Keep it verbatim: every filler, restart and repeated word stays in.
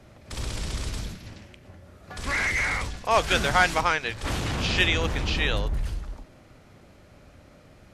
Oh, good, they're hiding behind a shitty-looking shield.